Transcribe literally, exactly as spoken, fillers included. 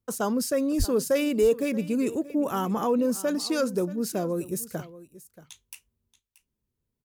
a samu sanyi sosai da ya kai digiri uku a ma'aunin Celsius da busawar iska.